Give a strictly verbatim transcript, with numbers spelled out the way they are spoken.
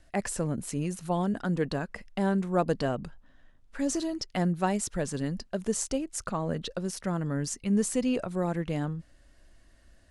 Excellencies Von Underduck and Rub-a-Dub, President and Vice President of the States College of Astronomers in the city of Rotterdam.